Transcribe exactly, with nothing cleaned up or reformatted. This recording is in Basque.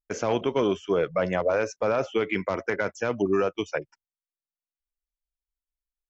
Ezagutuko duzue, baina badaezpada zuekin partekatzea bururatu zait.